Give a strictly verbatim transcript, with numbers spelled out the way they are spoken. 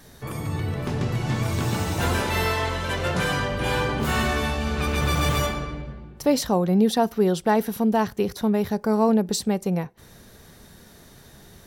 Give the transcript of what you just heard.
Twee scholen in New South Wales blijven vandaag dicht vanwege coronabesmettingen.